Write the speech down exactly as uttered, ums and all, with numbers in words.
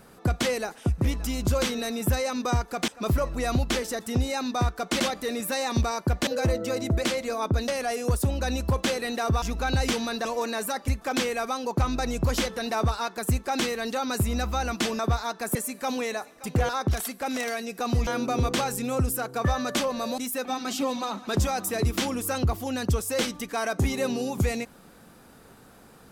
kapela biti joy na nizayamba kap maflopu ya mupesha tiniyamba kapela tenizayamba kapungare joy di beerio apandela iwasunga nikopele ndaba jukana yumanda ona zakri kamera bango kamba nikosheta ndaba akasi kamera ndama zinavala mpuna ba akasi kamwela tika akasi kamera nikamujamba mabazi nolusaka ba matoma dise ba mashoma matracks alifulu sanga funa ntosei tikarapire muuveni